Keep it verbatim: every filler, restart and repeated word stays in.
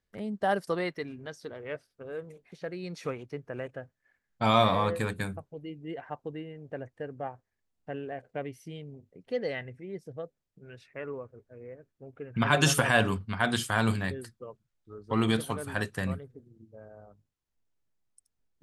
يعني انت عارف طبيعة الناس في الأرياف، آه، حشريين شويتين ثلاثة. اه اه كده كده. حقودين دي حقودين تلات أرباع. فال- خبيثين كده، يعني في صفات مش حلوة في الأرياف. ممكن الحاجة اللي محدش في أنا حاله، محدش في حاله هناك. بالظبط بالظبط. كله ممكن بيدخل الحاجة في اللي حال التاني. بسطاني في ال-